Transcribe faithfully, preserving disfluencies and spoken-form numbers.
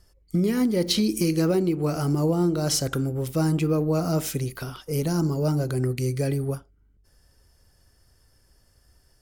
Nnyanja ki egabanibwa amawanga asatu mu buvanjuba bwa Afrika era amawanga gano ge galiwa?